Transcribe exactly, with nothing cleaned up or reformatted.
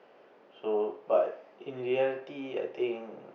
so but in reality I think